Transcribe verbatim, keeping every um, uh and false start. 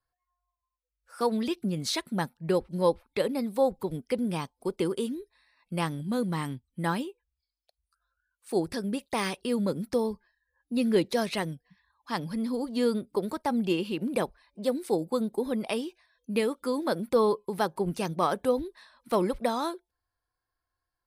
Không liếc nhìn sắc mặt đột ngột trở nên vô cùng kinh ngạc của Tiểu Yến, nàng mơ màng nói: Phụ thân biết ta yêu Mẫn Tô, nhưng người cho rằng Hoàng huynh Hú Dương cũng có tâm địa hiểm độc giống phụ quân của huynh ấy. Nếu cứu Mẫn Tô và cùng chàng bỏ trốn, vào lúc đó